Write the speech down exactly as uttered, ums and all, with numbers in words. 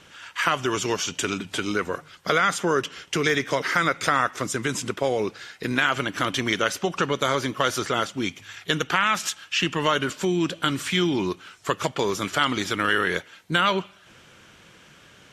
have the resources to, to deliver. My last word to a lady called Hannah Clark from St Vincent de Paul in Navan in County Meath. I spoke to her about the housing crisis last week. In the past, she provided food and fuel for couples and families in her area. Now,